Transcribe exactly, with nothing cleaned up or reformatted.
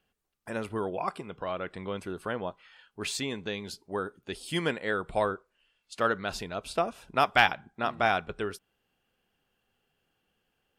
And as we were walking the product and going through the frame walk, we're seeing things where the human error part started messing up stuff. Not bad, not bad, but there was